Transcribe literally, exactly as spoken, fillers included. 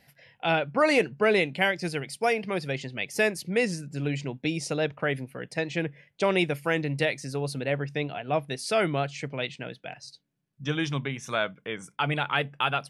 Uh, brilliant, brilliant. Characters are explained, motivations make sense. Miz is the delusional B-celeb craving for attention. Johnny, the friend, and Dex is awesome at everything. I love this so much. Triple H knows best. Delusional B-celeb is, I mean, I, I that's